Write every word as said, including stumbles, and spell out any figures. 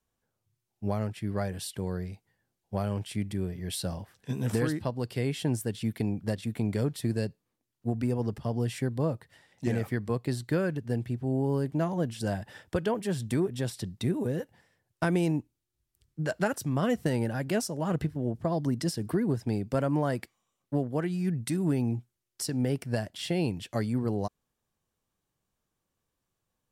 Why don't you write a story? Why don't you do it yourself? And There's you, publications that you can that you can go to that will be able to publish your book. And yeah. if your book is good, then people will acknowledge that. But don't just do it just to do it. I mean, th- that's my thing. And I guess a lot of people will probably disagree with me. But I'm like, well, what are you doing to make that change? Are you relying